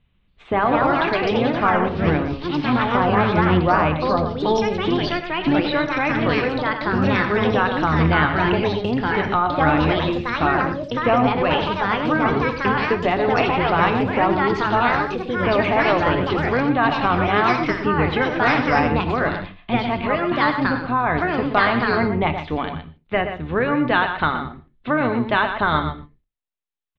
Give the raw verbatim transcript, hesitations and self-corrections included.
Sell or trade in your car with Vroom and buy a new ride for a full week. Make sure it's right for you. Vroom dot com now. Get an instant offer on your used car. Don't wait. Vroom is the better way to buy and sell used cars. So head over to Vroom dot com now to see what your current ride is worth and check out thousands of cars to find your next one. That's Vroom dot com. Vroom dot com.